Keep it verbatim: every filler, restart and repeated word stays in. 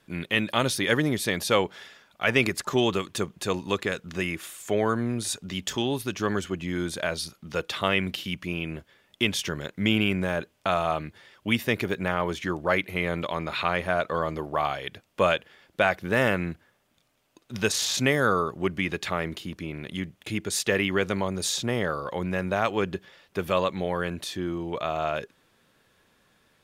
And, and honestly, everything you're saying, so I think it's cool to, to to look at the forms, the tools that drummers would use as the timekeeping instrument, meaning that um, we think of it now as your right hand on the hi-hat or on the ride. But back then, the snare would be the timekeeping. You'd keep a steady rhythm on the snare, and then that would develop more into uh,